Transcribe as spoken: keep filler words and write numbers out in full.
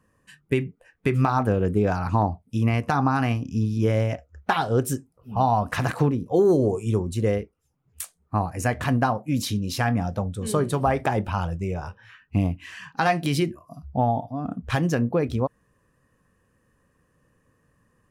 被被妈的了对啊吼，伊呢大妈呢伊的大儿子哦卡塔库里哦，伊有这个哦会使看到预期你下一秒的动作，嗯、所以就歹害怕了对啊，嘿，啊咱其实哦盘整过去。